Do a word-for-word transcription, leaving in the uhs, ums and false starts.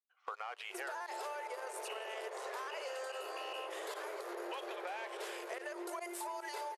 For Najee Harris. Welcome back. And I'm grateful to you.